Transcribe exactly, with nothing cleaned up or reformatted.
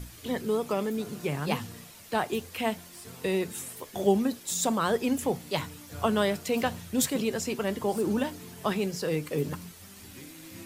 noget at gøre med min hjerne, ja. der ikke kan øh, rumme så meget info. Ja. Og når jeg tænker, nu skal jeg lige ind og se, hvordan det går med Ulla og hendes... Øh, øh,